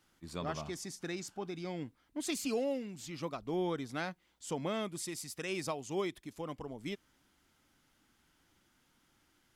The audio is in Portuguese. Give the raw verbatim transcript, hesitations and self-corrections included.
Eu acho que esses três poderiam, não sei se onze jogadores, né? Somando-se esses três aos oito que foram promovidos.